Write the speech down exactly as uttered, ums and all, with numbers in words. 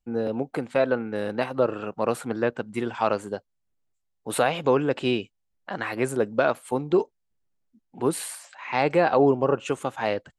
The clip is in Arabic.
ممكن فعلا نحضر مراسم اللي هي تبديل الحرس ده. وصحيح بقول لك ايه، انا حاجز لك بقى في فندق. بص، حاجة اول مرة تشوفها في حياتك.